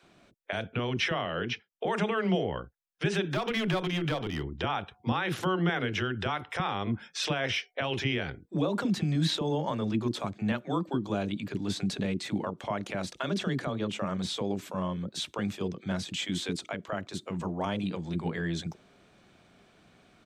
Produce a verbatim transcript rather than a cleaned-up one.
at no charge, or to learn more, visit www.myfirmmanager.com slash LTN. Welcome to New Solo on the Legal Talk Network. We're glad that you could listen today to our podcast. I'm attorney Kyle Gilcher. I'm a solo from Springfield, Massachusetts. I practice a variety of legal areas, including